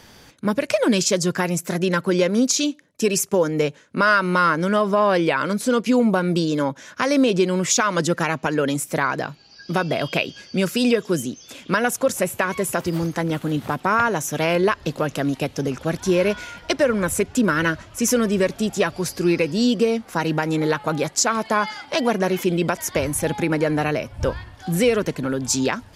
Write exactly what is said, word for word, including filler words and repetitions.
«Ma perché non esci a giocare in stradina con gli amici?» Ti risponde: «Mamma, non ho voglia, non sono più un bambino. Alle medie non usciamo a giocare a pallone in strada». Vabbè, ok, mio figlio è così, ma la scorsa estate è stato in montagna con il papà, la sorella e qualche amichetto del quartiere e per una settimana si sono divertiti a costruire dighe, fare i bagni nell'acqua ghiacciata e guardare i film di Bud Spencer prima di andare a letto. Zero tecnologia,